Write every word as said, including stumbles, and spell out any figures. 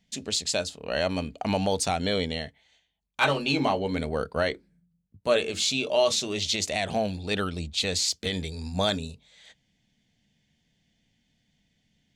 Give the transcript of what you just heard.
super successful, right? I'm a, I'm a multi-millionaire. I don't need my woman to work, right? But if she also is just at home, literally just spending money,